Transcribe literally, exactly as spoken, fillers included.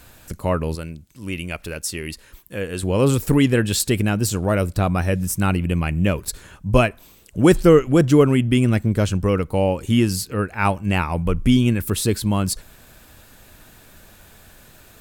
the Cardinals and leading up to that series uh, as well. Those are three that are just sticking out. This is right off the top of my head. It's not even in my notes. But with the with Jordan Reed being in that concussion protocol, he is or out now, but being in it for six months,